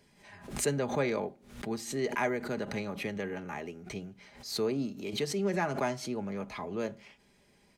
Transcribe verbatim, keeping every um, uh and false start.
真的会有不是艾瑞克的朋友圈的人来聆听，所以也就是因为这样的关系，我们有讨论